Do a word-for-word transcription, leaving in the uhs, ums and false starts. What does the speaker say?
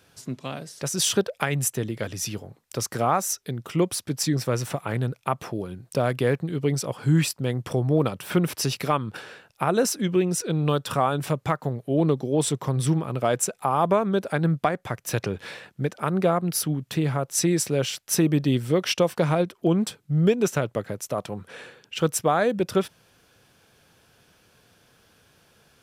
Das ist Schritt eins der Legalisierung. Das Gras in Clubs bzw. Vereinen abholen. Da gelten übrigens auch Höchstmengen pro Monat, fünfzig Gramm. Alles übrigens in neutralen Verpackungen, ohne große Konsumanreize, aber mit einem Beipackzettel. Mit Angaben zu T H C C B D Wirkstoffgehalt und Mindesthaltbarkeitsdatum. Schritt zwei betrifft